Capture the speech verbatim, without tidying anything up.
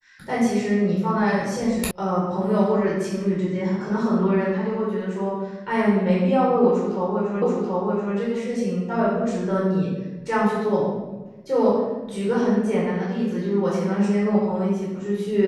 但其实你放在现实呃，朋友或者情侣之间，可能很多人他就会觉得说：“哎呀，你没必要为我出头。”或者说出头，或者说这个事情倒也不值得你这样去做。就举个很简单的例子，就是我前段时间跟我朋友一起不是去